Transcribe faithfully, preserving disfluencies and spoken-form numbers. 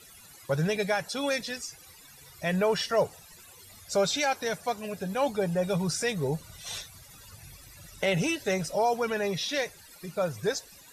But the nigga got two inches and no stroke. So she out there fucking with the no good nigga who's single. And he thinks all women ain't shit because this